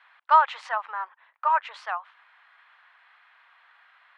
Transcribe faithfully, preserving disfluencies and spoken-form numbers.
Guard yourself, man. Guard yourself.